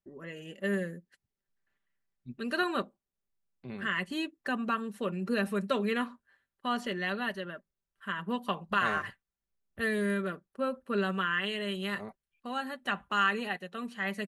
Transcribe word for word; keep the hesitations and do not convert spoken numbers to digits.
อะไรอย่างงี้เออมันก็ต้องแบบอืมหาที่กำบังฝนเผื่อฝนตกนี่เนาะพอเสร็จแล้วก็อาจจะแบบหาพวกของป่าอ่าเออแบบพวกผลไม้อะไรเงี้ยอ๋อเพราะว่าถ้าจับปลานี่อาจจะต้องใช้ส